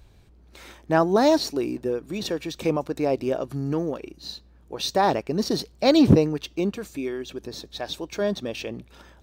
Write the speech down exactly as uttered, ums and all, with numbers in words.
Now lastly, the researchers came up with the idea of noise, or static, and this is anything which interferes with a successful transmission